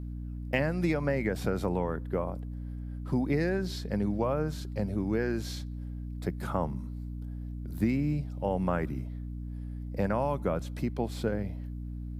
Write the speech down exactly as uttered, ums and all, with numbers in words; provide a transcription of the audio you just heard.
and the Omega, says the Lord God, who is and who was and who is to come, the Almighty. And all God's people say,